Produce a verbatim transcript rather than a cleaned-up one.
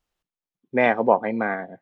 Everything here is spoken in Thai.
แม่เขาบอกให้มา